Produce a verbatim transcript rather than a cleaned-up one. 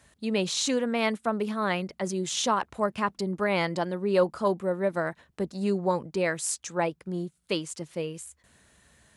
You may shoot a man from behind, as you shot poor Captain Brand on the Rio Cobra River, but you won't dare strike me face to face.